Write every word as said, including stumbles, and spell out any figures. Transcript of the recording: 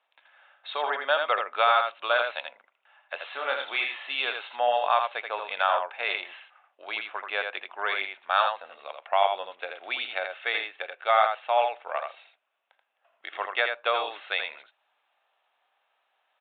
So remember God's blessing. As soon as we see a small obstacle in our pace, we forget the great mountains of problems that we have faced that God solved for us. We forget those things.